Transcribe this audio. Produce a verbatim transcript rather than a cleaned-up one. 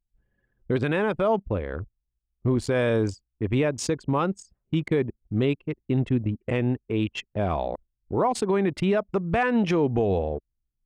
There's an N F L player who says if he had six months, he could make it into the N H L. We're also going to tee up the Banjo Bowl.